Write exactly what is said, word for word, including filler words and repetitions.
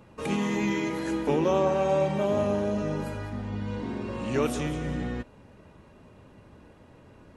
Joci